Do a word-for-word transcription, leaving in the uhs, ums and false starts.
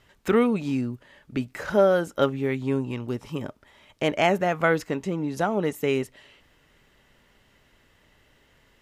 through you because of your union with him. And as that verse continues on, it says,